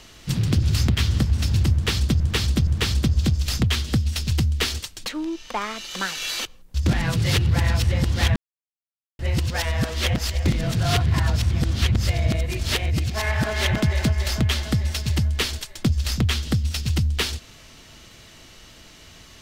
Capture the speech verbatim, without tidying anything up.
Too bad mice. Round and round and round and round, yes, feel the house music steady, steady pounding.